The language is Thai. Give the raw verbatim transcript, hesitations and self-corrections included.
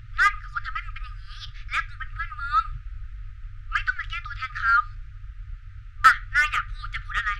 นั่นคือคนทำให้มันเป็นอย่างนี้และกูเป็นเพื่อนมึงไม่ต้องมาแก้ตัวแทนเขาอ่ะน่าอยากพูดจะพูดอะไร